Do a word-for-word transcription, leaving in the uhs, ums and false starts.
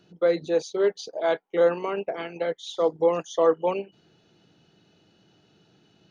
by Jesuits at Clermont and at Sorbonne. Sorbonne.